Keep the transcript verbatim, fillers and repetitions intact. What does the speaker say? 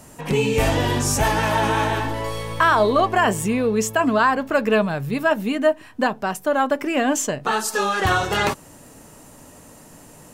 Criança. Alô Brasil, está no ar o programa Viva a Vida da Pastoral da Criança. Pastoral da